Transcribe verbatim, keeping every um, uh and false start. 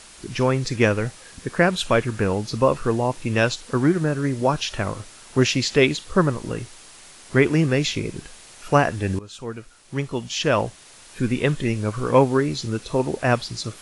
Joined together, the crab spider builds above her lofty nest a rudimentary watchtower, where she stays permanently, greatly emaciated, flattened into a sort of wrinkled shell through the emptying of her ovaries and the total absence of